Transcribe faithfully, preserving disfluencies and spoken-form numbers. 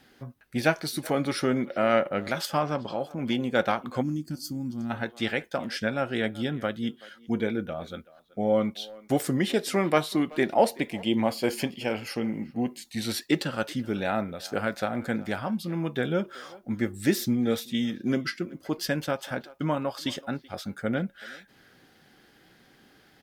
Wie sagtest du vorhin so schön, äh, äh, Glasfaser brauchen weniger Datenkommunikation, sondern halt direkter und schneller reagieren, weil die Modelle da sind. Und wo für mich jetzt schon, was du den Ausblick gegeben hast, das finde ich ja schon gut, dieses iterative Lernen, dass wir halt sagen können, wir haben so eine Modelle und wir wissen, dass die in einem bestimmten Prozentsatz halt immer noch sich anpassen können.